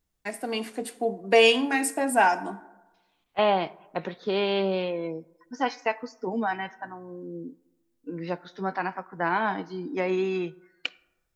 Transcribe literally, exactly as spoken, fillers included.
Mas também fica, tipo, bem mais pesado. É, é porque você acha que você acostuma, né? Fica num. Já costuma estar na faculdade, e aí